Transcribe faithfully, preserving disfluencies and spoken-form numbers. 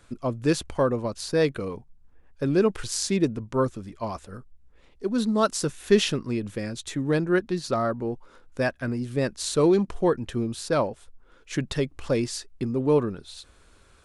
of this part of Otsego, a little preceded the birth of the author, it was not sufficiently advanced to render it desirable that an event so important to himself should take place in the wilderness.